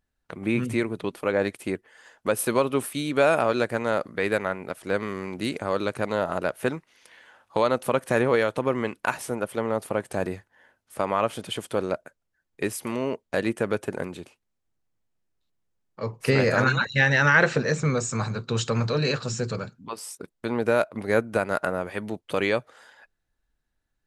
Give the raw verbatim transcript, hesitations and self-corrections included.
كان بيجي مم. كتير وكنت بتفرج عليه كتير. بس برضو في بقى هقول لك انا بعيدا عن الافلام دي، هقول لك انا على فيلم هو انا اتفرجت عليه، هو يعتبر من احسن الافلام اللي انا اتفرجت عليها، فما اعرفش انت شفته ولا لا. اسمه اليتا باتل انجل. سمعت اوكي، انا عنه؟ يعني انا عارف الاسم بس ما حضرتوش. طب ما تقولي ايه قصته ده؟ بص الفيلم ده بجد انا انا بحبه بطريقه.